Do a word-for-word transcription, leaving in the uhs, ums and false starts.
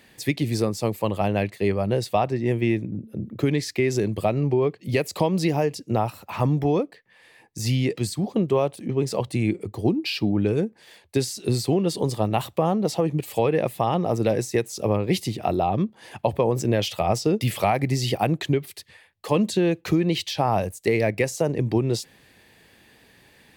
Das ist wirklich wie so ein Song von Reinhard Grebe, ne? Es wartet irgendwie ein Königskäse in Brandenburg. Jetzt kommen sie halt nach Hamburg. Sie besuchen dort übrigens auch die Grundschule des Sohnes unserer Nachbarn. Das habe ich mit Freude erfahren. Also da ist jetzt aber richtig Alarm, auch bei uns in der Straße. Die Frage, die sich anknüpft, konnte König Charles, der ja gestern im Bundes...